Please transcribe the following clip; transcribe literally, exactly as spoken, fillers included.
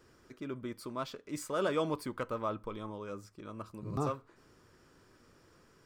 כאילו בעיצומה ש... ישראל היום הוציאו כתבה על פוליאמורי, אז כאילו אנחנו במצב...